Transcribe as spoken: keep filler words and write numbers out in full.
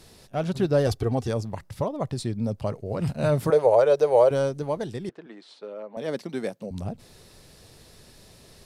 Ellers så trodde jeg Jesper og Mathias i hvert fall hadde vært i Syden et par år. For det var, det var, det var veldig lite lys, Marie. Jeg vet ikke om du vet noe om det her?